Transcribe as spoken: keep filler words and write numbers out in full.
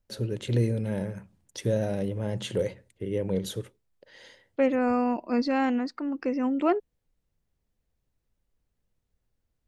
sur de Chile y de una ciudad llamada Chiloé, que queda muy al sur. Pero, o sea, no es como que sea un duende.